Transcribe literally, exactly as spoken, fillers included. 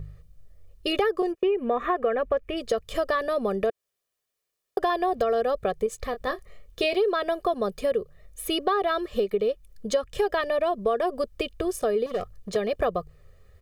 ଇଡାଗୁଞ୍ଜି ମହାଗଣପତି ଯକ୍ଷଗାନ ମଣ୍ଡଳୀ ଯକ୍ଷଗାନ ଦଳର ପ୍ରତିଷ୍ଠାତା କେରେମାନଙ୍କ ମଧ୍ୟରୁ ଶିବାରାମ ହେଗଡ଼େ ଯକ୍ଷଗାନର ବଡ଼ଗୁତିଟ୍ଟୁ ଶୈଳୀର ଜଣେ ପ୍ରବକ୍ତା ।